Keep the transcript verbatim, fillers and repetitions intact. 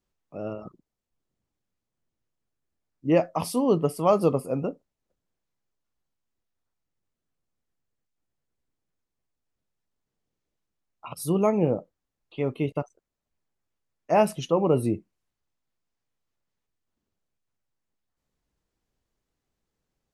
Äh, ja, ach so, das war so das Ende. Ach, so lange. Okay, okay, ich dachte, er ist gestorben oder sie?